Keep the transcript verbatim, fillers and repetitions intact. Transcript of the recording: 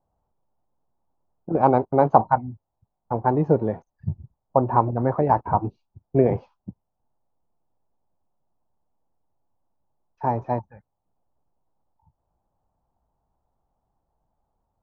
อันนั้นอันนั้นสำคัญสำคัญที่สุดเลยคนทำจะไม่ค่อยอยากทำเหนื่อยใช่ใช่ใช่